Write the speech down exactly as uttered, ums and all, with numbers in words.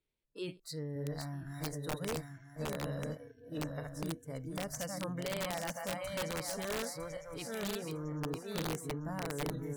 et te restaurer euh, une partie de tes habitats. Ça semblait à la fois très ancien et puis on ne connaissait pas euh,